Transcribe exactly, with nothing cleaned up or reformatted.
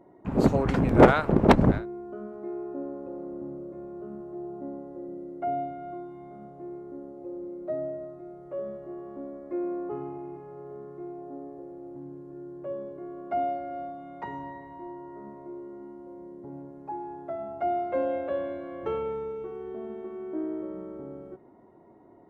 서울입니다.